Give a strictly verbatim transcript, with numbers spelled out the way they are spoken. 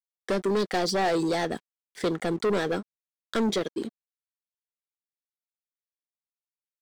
d'una casa aïllada, fent cantonada, amb jardí.